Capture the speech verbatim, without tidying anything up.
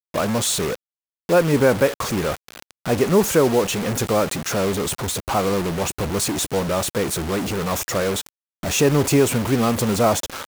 but I must say it. Let me be a bit clearer. I get no thrill watching intergalactic trials that are supposed to parallel the worst publicity-spawned aspects of right here on Earth trials. I shed no tears when Green Lantern is asked,